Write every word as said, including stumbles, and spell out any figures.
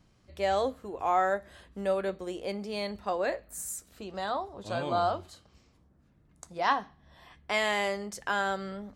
Gill, who are notably Indian poets, female, which oh. I loved. Yeah. And um,